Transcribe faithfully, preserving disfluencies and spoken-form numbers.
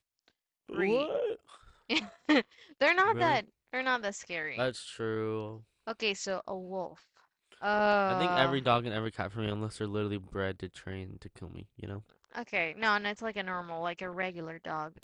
Read. What? They're not really? that. They're not that scary. That's true. Okay, so a wolf. Uh. I think every dog and every cat for me, unless they're literally bred to train to kill me. You know. Okay, no, and it's like a normal, like a regular dog.